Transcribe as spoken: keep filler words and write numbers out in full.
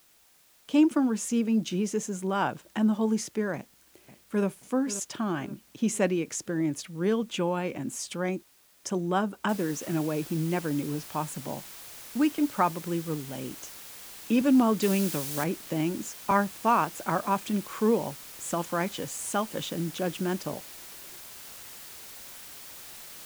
came from receiving Jesus' love and the Holy Spirit. For the first time, he said he experienced real joy and strength to love others in a way he never knew was possible. We can probably relate. Even while doing the right things, our thoughts are often cruel, self-righteous, selfish, and judgmental.